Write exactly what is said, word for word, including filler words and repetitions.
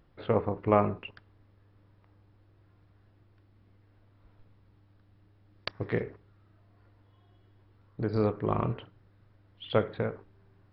of a plant. Okay, this is a plant structure.